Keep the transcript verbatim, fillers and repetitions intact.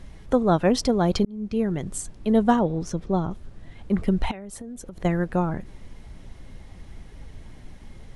The lovers delight in endearments, in avowals of love, in comparisons of their regard.